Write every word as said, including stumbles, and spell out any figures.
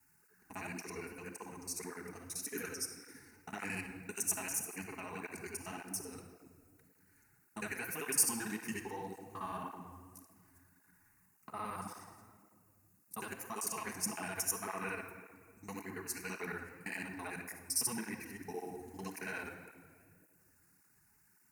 I enjoy like telling the story about just because I it's nice to think about like a good time to like I feel like so many people um uh like I was talking to some ex about it when we were together, and like so many people look at